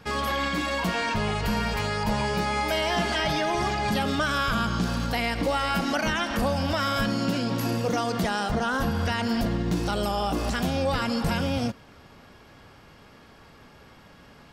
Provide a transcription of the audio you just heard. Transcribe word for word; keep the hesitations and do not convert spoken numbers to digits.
แม้อายุจะมากแต่ความรักคงมันเราจะรักกันตลอดทั้งวันทั้ง